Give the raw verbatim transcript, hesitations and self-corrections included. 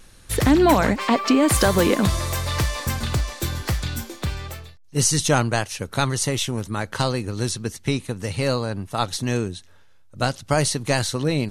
and more at D S W. This is John Batchelor. Conversation with my colleague Elizabeth Peake of The Hill and Fox News about the price of gasoline.